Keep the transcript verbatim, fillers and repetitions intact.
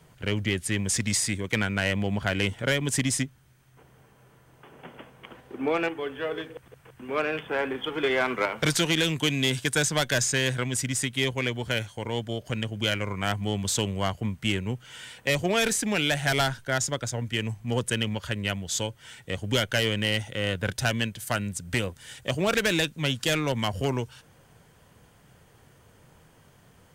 re o dietse Motshedisi o ke nna nae mo mogaleng re Motshedisi. Good morning bonjour. Good morning sir le tsogile Yandra. Re tsogile nkonne ke tsa sebaka se re Motshedisi ke go leboge gore bo kgonne go bua le rona mo mosong wa gompieno. Eh gongwe re simolla hela ka sebaka sa gompieno mo go tseneng mo kganya moso eh go bua ka yone eh, the retirement funds bill. Eh gongwe re be le maikelo magolo